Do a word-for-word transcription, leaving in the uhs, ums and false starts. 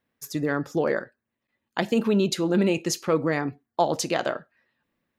through their employer. I think we need to eliminate this program altogether.